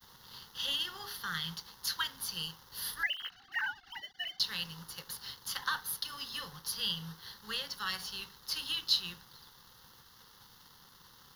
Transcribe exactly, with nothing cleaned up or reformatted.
Here you will find twenty free training tips to upskill your team. We advise you to YouTube